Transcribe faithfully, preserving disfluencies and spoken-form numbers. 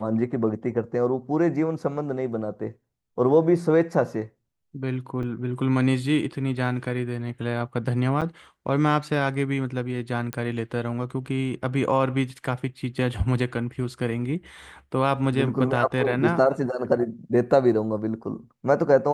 हनुमान जी की भक्ति करते हैं और वो पूरे जीवन संबंध नहीं बनाते, और वो भी स्वेच्छा से। बिल्कुल बिल्कुल मनीष जी, इतनी जानकारी देने के लिए आपका धन्यवाद। और मैं आपसे आगे भी मतलब ये जानकारी लेता रहूँगा, क्योंकि अभी और भी काफ़ी चीज़ें जो मुझे कंफ्यूज करेंगी, तो आप मुझे बिल्कुल, मैं बताते आपको रहना। विस्तार से जानकारी देता भी रहूंगा। बिल्कुल, मैं तो कहता हूँ